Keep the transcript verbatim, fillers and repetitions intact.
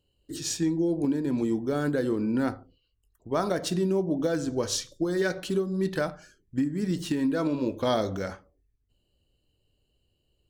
ekisinga obunene mu Uganda yonna kubanga kirina obugazi bwa sikweya kilomita bibiri kyenda mu mukaaga.